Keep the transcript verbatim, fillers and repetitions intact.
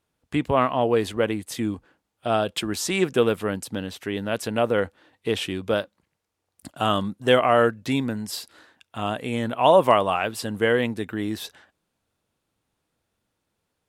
people aren't always ready to uh, to receive deliverance ministry, and that's another issue. But um, there are demons uh, in all of our lives in varying degrees.